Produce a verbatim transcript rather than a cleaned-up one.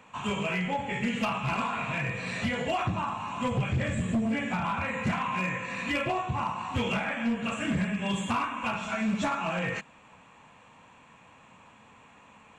जो गरीबों के दिल का करार है, ये वो था जो बढ़े सुकूने करारे जा है, ये वो था जो गैर मुंतसिब हिंदुस्तान का शहंशाह है।